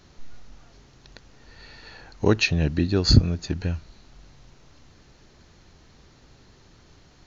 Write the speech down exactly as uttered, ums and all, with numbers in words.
очень обиделся на тебя